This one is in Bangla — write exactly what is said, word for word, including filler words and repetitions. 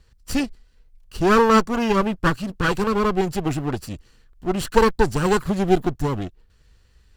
ছিঃ, খেয়াল না করেই আমি পাখির পায়খানা ভরা বেঞ্চে বসে পড়েছি। পরিষ্কার একটা জায়গা খুঁজে বের করতে হবে।